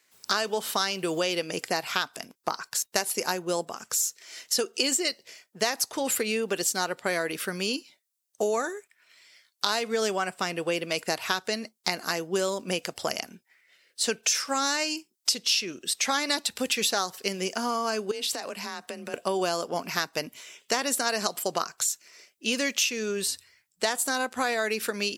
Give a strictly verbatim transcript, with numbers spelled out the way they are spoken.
I will find a way to make that happen box. That's the I will box. So is it, that's cool for you, but it's not a priority for me? Or I really want to find a way to make that happen, and I will make a plan. So try to choose. Try not to put yourself in the, oh, I wish that would happen, but oh, well, it won't happen. That is not a helpful box. Either choose, that's not a priority for me,